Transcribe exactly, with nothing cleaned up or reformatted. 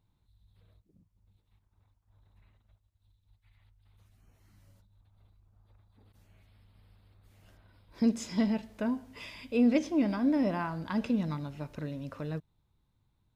Certo. E invece mio nonno era anche mio nonno aveva problemi con la